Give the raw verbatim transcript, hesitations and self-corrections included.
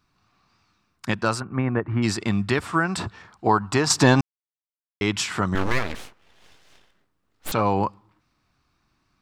It doesn't mean that he's indifferent or distant from your life. So